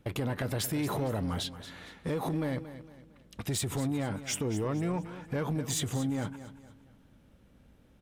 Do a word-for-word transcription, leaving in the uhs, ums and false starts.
και να καταστεί η χώρα μας. Έχουμε τη συμφωνία στο Ιόνιο, έχουμε τη συμφωνία